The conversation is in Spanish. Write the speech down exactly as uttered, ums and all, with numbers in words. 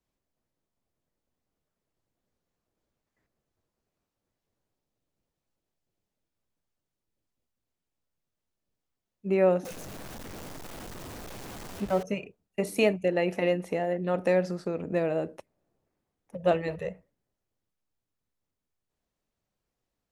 Dios, no, sí, se siente la diferencia del norte versus sur, de verdad, totalmente.